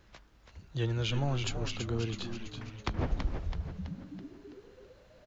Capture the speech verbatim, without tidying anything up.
Я не нажимал ничего, что говорить.